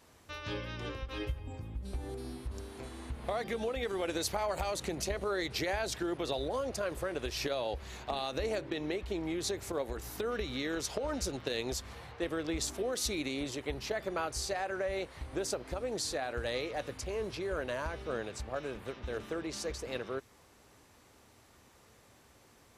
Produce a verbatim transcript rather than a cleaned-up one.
All right, good morning, everybody. This Powerhouse Contemporary Jazz Group is a longtime friend of the show. Uh, they have been making music for over thirty years, Horns and Things. They've released four C Ds. You can check them out Saturday, this upcoming Saturday, at the Tangier in Akron. It's part of their thirty-sixth anniversary.